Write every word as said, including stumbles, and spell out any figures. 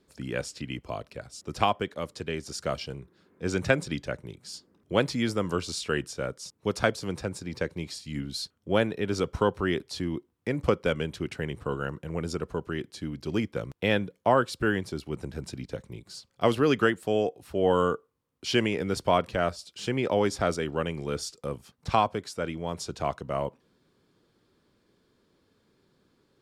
the S T D podcast. The topic of today's discussion is intensity techniques. When to use them versus straight sets, what types of intensity techniques to use, when it is appropriate to input them into a training program, and when is it appropriate to delete them, and our experiences with intensity techniques. I was really grateful for Shimmy in this podcast. Shimmy always has a running list of topics that he wants to talk about.